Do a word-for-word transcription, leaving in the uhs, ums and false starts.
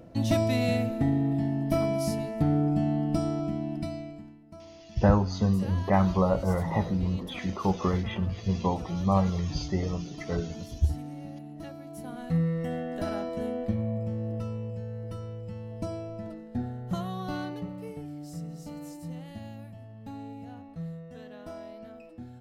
Belson and Gambler are a heavy industry corporation involved in mining, steel and petroleum.